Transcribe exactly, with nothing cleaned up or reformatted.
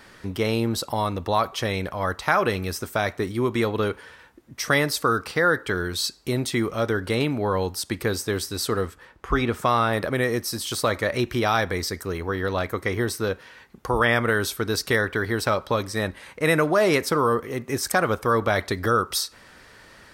games on the blockchain are touting is the fact that you will be able to transfer characters into other game worlds because there's this sort of predefined, I mean, it's it's just like an A P I basically, where you're like, okay, here's the parameters for this character, here's how it plugs in. And in a way, it's sort of, it, it's kind of a throwback to GURPS.